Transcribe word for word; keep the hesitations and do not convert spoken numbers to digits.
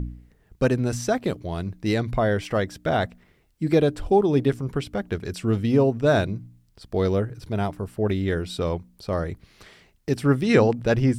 But in the second one, The Empire Strikes Back, you get a totally different perspective. It's revealed then, spoiler, it's been out for forty years, so sorry. It's revealed that he's